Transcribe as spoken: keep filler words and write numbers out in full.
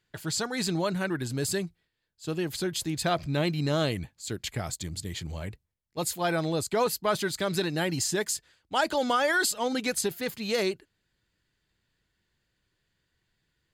For some reason, one hundred is missing, so they've searched the top ninety-nine search costumes nationwide. Let's fly down the list. Ghostbusters comes in at ninety-six. Michael Myers only gets to fifty-eight.